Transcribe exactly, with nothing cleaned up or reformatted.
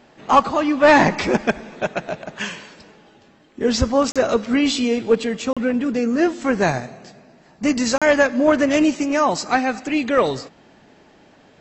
I'll call you back. You're supposed to appreciate what your children do. They live for that. They desire that more than anything else. I have three girls.